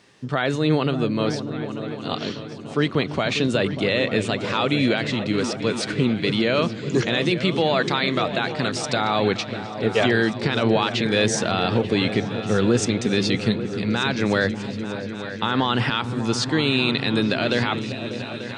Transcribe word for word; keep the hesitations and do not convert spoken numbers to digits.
Surprisingly, one of the most uh, frequent questions I get is like, how do you actually do a split screen video? And I think people are talking about that kind of style, which if yeah. you're kind of watching this, uh, hopefully you could, or listening to this, you can imagine where I'm on half of the screen and then the other half